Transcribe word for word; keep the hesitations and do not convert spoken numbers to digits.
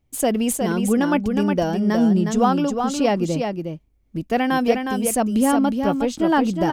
ಸರ್ವಿಸ್‌ನ ಗುಣಮಟ್ಟದಿಂದ ನಂಗ್ ನಿಜವಾಗ್ಲೂ ಖುಷಿಯಾಗಿದೆ. ವಿತರಣಾ ವ್ಯಕ್ತಿ ಸಭ್ಯ ಮತ್ ಪ್ರೊಫೆಷನಲ್ ಆಗಿದ್ದ.